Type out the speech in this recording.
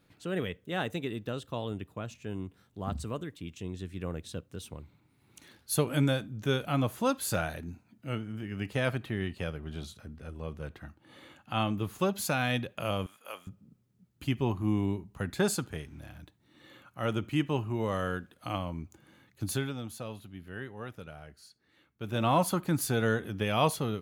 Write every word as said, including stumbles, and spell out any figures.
So anyway, yeah, I think it, it does call into question lots of other teachings if you don't accept this one. So, and the, the on the flip side, uh, the, the cafeteria Catholic, which is, I, I love that term. Um, the flip side of, of people who participate in that are the people who are um, consider themselves to be very Orthodox, but then also consider, they also